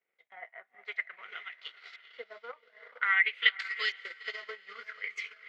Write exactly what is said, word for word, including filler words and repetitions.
যেটাকে বললাম আর কি, সেভাবেও রিফ্লেক্ট হয়েছে, সেভাবে ইউজ হয়েছে।